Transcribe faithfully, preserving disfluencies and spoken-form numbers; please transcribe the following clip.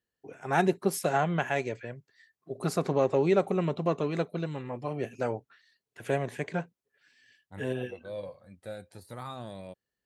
أنا عندي القصة أهم حاجة فاهم، والقصة تبقى طويلة، كل ما تبقى طويلة كل ما الموضوع بيحلو، أنت فاهم الفكرة؟ انا آآ فاهمك اه. انت انت الصراحه